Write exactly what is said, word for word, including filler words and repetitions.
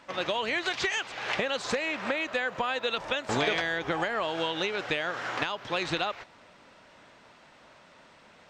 On the goal, here's a chance, and a save made there by the defense. Where Guerrero will leave it there, now plays it up.